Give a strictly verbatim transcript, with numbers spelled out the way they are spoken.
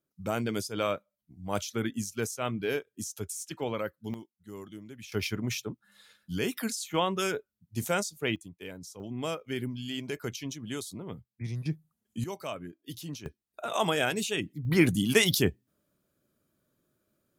ben de mesela maçları izlesem de istatistik olarak bunu gördüğümde bir şaşırmıştım. Lakers şu anda defensive rating'de, yani savunma verimliliğinde kaçıncı biliyorsun değil mi? Birinci. Yok abi, ikinci. Ama yani şey bir değil de iki.